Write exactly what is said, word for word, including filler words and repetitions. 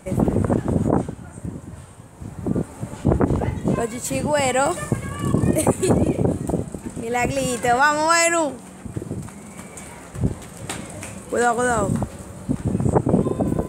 Con Chichigüero. Milagrito, vamos, Byron. Cuidado, cuidado.